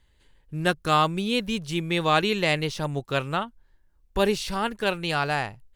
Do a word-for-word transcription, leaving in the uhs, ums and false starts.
नाकामियें दी जिम्मेवारी लैने शा मुक्करना परेशान करने आह्‌ला ऐ।